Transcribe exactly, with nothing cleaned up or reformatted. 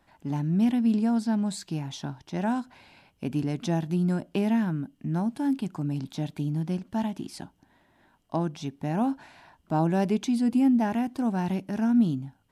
la meravigliosa moschea Shah-Cheragh ed il giardino Iram, noto anche come il Giardino del Paradiso. Oggi però Paolo ha deciso di andare a trovare Ramin,